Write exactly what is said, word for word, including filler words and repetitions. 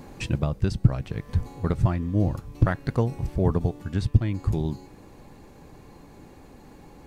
about this project, or to find more practical, affordable, or just plain cool